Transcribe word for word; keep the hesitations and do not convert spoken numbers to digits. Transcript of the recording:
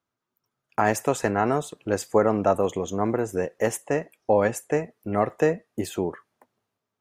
A estos enanos les fueron dados los nombres de Este, Oeste, Norte y Sur.